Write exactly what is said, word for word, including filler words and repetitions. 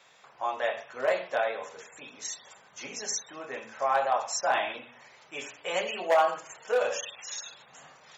On that great day of the feast, Jesus stood and cried out, saying, "If anyone thirsts,